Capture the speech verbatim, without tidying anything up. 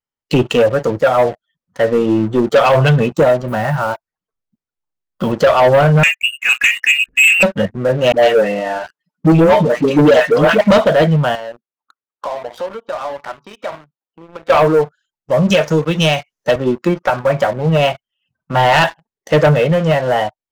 kỳ kèo với tụi châu Âu. Tại vì dù châu Âu nó nghỉ chơi nhưng mà hả tụi châu Âu á nó nhất định mới nghe đây về New York mà bây giờ tụi nó chắc bớt rồi đấy, nhưng mà còn một số nước châu Âu thậm chí trong Liên minh châu Âu luôn vẫn giao thương với Nga, tại vì cái tầm quan trọng của Nga. Mà theo tao nghĩ nó nha là